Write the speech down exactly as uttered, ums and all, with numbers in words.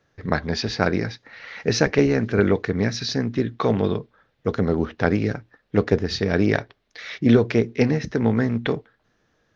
más necesarias es aquella entre lo que me hace sentir cómodo, lo que me gustaría, lo que desearía y lo que en este momento